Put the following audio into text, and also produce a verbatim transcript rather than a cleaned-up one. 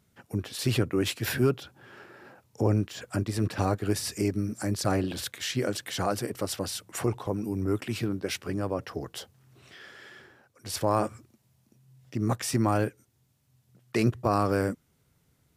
und sicher durchgeführt. Und an diesem Tag riss eben ein Seil. Das geschah also, geschah also etwas, was vollkommen unmöglich ist, und der Springer war tot. Und es war die maximal denkbare